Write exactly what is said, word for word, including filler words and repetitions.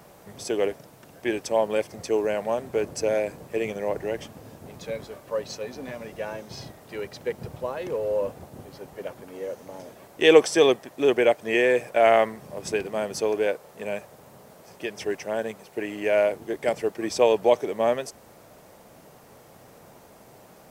Still got a bit of time left until round one, but uh, heading in the right direction. In terms of pre-season, how many games do you expect to play, or is it a bit up in the air at the moment? Yeah, look, still a little bit up in the air. Um, obviously, at the moment, it's all about, you know, getting through training. It's pretty, uh, we're going through a pretty solid block at the moment.